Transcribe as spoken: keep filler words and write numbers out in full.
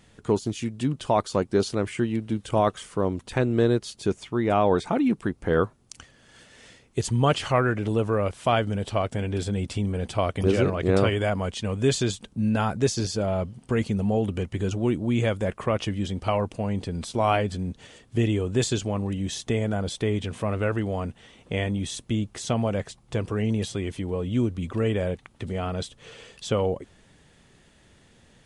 Since you do talks like this, and I'm sure you do talks from ten minutes to three hours, how do you prepare? It's much harder to deliver a five-minute talk than it is an eighteen-minute talk in is general. It? I can yeah. tell you that much. You know, this is not. This is uh, breaking the mold a bit because we we have that crutch of using PowerPoint and slides and video. This is one where you stand on a stage in front of everyone and you speak somewhat extemporaneously, if you will. You would be great at it, to be honest. So.